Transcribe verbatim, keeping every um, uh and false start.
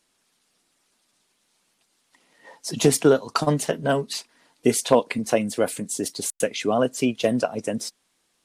So just a little content note. This talk contains references to sexuality, gender identity,